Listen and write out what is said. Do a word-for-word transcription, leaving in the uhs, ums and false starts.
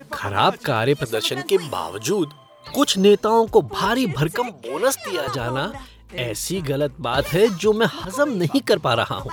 खराब कार्य प्रदर्शन के बावजूद कुछ नेताओं को भारी भरकम बोनस दिया जाना ऐसी गलत बात है जो मैं हज़म नहीं कर पा रहा हूँ।